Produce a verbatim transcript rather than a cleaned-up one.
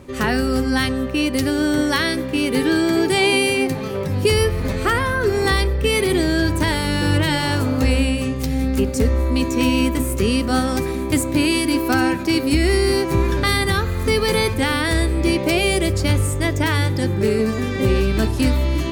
How-lanky-diddle, lanky-diddle day, you how-lanky-diddle tearaway. He took me to the stable, his pretty forty view, and off they were a dandy pair of chestnut and a blue. We were cute